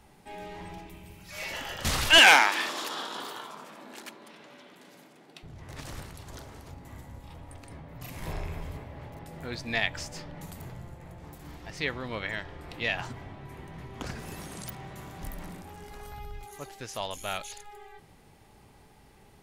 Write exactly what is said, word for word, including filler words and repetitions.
Ah! Who's next? I see a room over here. Yeah. What's this all about?